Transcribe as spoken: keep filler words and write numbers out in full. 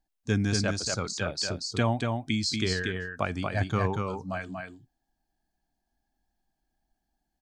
than this, than this episode, episode does. does. So don't, don't be scared, be scared by the by echo, echo of my, my